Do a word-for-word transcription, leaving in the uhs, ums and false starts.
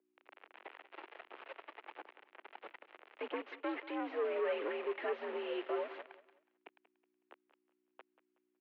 I get spooked easily lately because of the Eagles.